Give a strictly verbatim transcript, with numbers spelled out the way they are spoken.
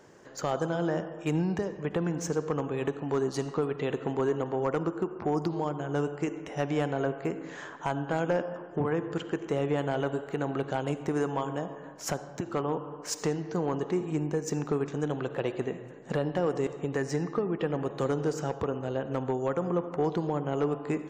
So அதனால் இந்த vitamin சிறப்பு நம்ம எடுக்கும்போது, ஜின்கோ விட்டு எடுக்கும்போது நம்ம உடம்புக்கு போதுமான அளவுக்கு, தேவையான அளவுக்கு, அன்றாட உழைப்பிற்கு தேவையான அளவுக்கு நம்மளுக்கு அனைத்து விதமான சத்துக்களும் ஸ்ட்ரென்த்தும் வந்துட்டு இந்த ஜின்கோ வீட்டிலேருந்து நம்மளுக்கு கிடைக்குது. ரெண்டாவது, இந்த ஜின்கோ வீட்டை நம்ம தொடர்ந்து சாப்பிட்றதுனால நம்ம உடம்புல போதுமான அளவுக்கு